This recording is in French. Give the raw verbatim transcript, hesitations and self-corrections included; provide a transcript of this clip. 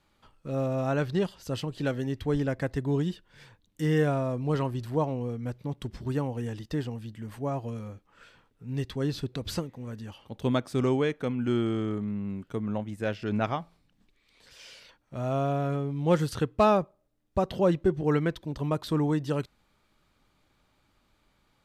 euh, à l'avenir, sachant qu'il avait nettoyé la catégorie. Et euh, moi, j'ai envie de voir euh, maintenant Topuria en réalité. J'ai envie de le voir euh, nettoyer ce top cinq, on va dire. Contre Max Holloway, comme, le, comme l'envisage Nara euh, Moi, je ne serais pas, pas trop hypé pour le mettre contre Max Holloway direct.